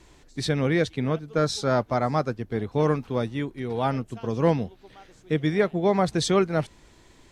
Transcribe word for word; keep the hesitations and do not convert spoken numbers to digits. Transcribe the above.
της ενορίας κοινότητας Παραμάτα και περιχώρων του Αγίου Ιωάννου του Προδρόμου. Επειδή ακουγόμαστε σε όλη την